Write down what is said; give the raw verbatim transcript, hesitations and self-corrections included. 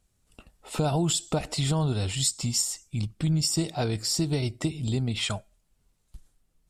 Farouche partisan de la justice, il punissait avec sévérité les méchants.